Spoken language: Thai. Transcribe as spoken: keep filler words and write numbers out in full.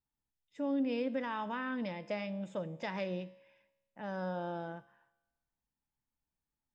ช่วงนี้เวลาว่างเนี่ยแจงสนใจเอ่อ